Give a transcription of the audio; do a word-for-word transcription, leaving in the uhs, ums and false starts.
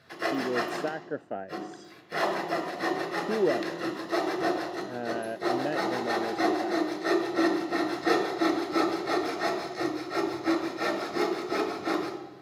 he would sacrifice whoever uh, met him on his behalf.